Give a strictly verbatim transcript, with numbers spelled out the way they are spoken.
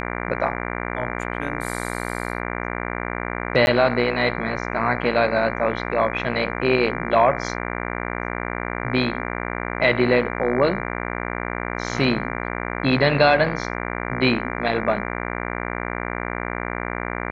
बताओ। ऑप्शंस, पहला day night match कहाँ खेला गया था? उसके ऑप्शन है A Lord's, B Adelaide Oval, C Eden gardens, D Melbourne.